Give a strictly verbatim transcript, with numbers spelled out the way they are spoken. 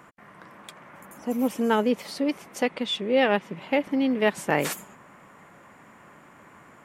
Tamurt-nneɣ di tefsut tettakk acbi ɣer tebḥirt n Universal.